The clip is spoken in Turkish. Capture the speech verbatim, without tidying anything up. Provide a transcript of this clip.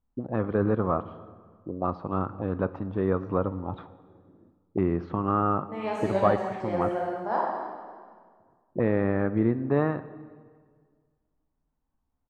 Evreleri var. Bundan sonra e, Latince yazılarım var. E, sonra Ne bir yazıyor Latince baykuşum var. yazılarında? E, birinde